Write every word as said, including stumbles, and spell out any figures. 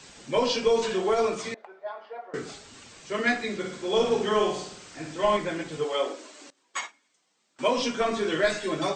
Moshe goes to the well and sees the town shepherds tormenting the, the local girls and throwing them into the well. Moshe comes to the rescue and helps